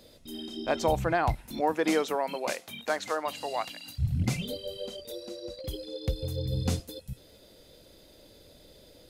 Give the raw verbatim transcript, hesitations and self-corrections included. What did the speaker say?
That's all for now. More videos are on the way. Thanks very much for watching.